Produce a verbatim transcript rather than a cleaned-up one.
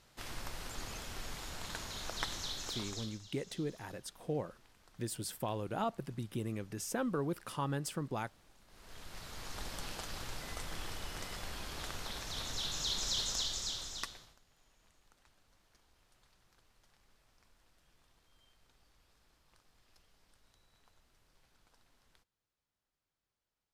See, when you get to it at its core. This was followed up at the beginning of December with comments from Black